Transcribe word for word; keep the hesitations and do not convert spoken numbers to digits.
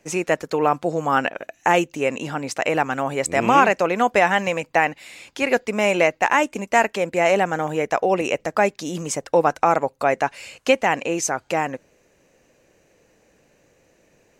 siitä, että tullaan puhumaan äitien ihanista elämänohjeista. Ja mm. Maaret oli nopea, hän nimittäin kirjoitti meille, että äitini tärkeimpiä elämänohjeita oli, että kaikki ihmiset ovat arvokkaita, ketään ei saa käännyttää